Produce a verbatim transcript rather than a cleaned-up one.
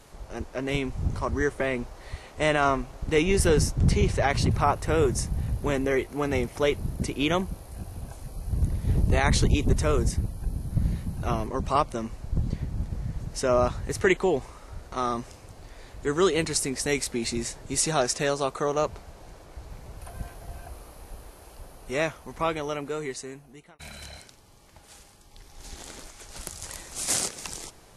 a, a name called rear fang, and um, they use those teeth to actually pop toads when they when they inflate to eat them. They actually eat the toads um, or pop them. So uh, it's pretty cool. Um, they're a really interesting snake species. You see how his tail's all curled up? Yeah, we're probably gonna let him go here soon. Be kind of